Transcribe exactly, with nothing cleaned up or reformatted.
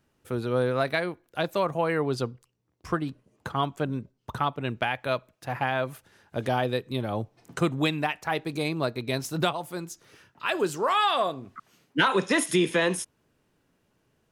Like I, I thought Hoyer was a pretty confident, competent backup to have, a guy that, you know, could win that type of game, like against the Dolphins. I was wrong. Not with this defense.